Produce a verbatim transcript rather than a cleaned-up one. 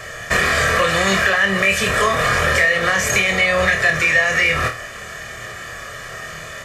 con un Plan México que además tiene una cantidad de